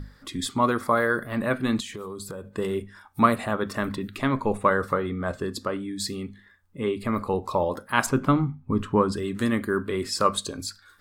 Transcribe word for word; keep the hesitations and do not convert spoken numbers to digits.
to smother fire, and evidence shows that they might have attempted chemical firefighting methods by using a chemical called acetum, which was a vinegar-based substance.